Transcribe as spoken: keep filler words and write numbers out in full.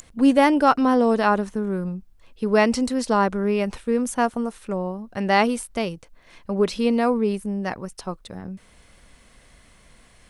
We then got my lord out of the room. He went into his library and threw himself on the floor, and there he stayed, and would hear no reason that was talked to him.